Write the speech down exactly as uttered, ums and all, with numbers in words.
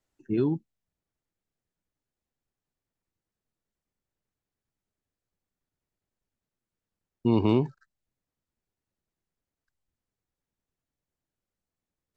Eu, uhum,